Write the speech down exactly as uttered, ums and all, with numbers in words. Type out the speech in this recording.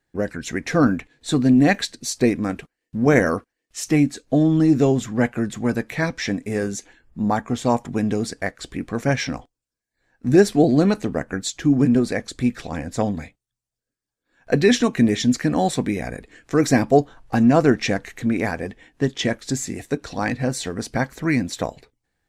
records returned. So the next statement, where, states only those records where the caption is Microsoft Windows X P Professional. This will limit the records to Windows X P clients only. Additional conditions can also be added. For example, another check can be added that checks to see if the client has Service Pack three installed.